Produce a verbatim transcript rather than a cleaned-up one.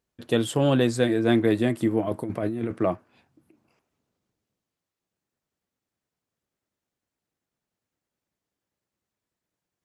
Quels sont les in- ingrédients qui vont accompagner le plat?